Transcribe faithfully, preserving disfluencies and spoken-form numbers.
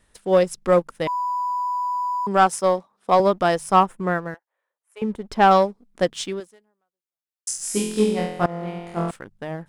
voice broke there. A rustle, followed by a soft murmur, seemed to tell that she was in her mother's seeking and finding comfort there.